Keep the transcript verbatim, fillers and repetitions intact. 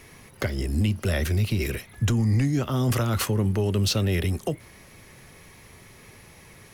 kan je niet blijven negeren. Doe nu je aanvraag voor een bodemsanering op